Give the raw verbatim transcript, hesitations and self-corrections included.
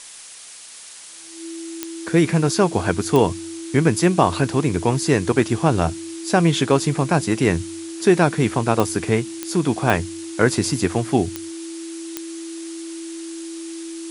可以看到效果还不错，原本肩膀和头顶的光线都被替换了。下面是高清放大节点，最大可以放大到 四K， 速度快，而且细节丰富。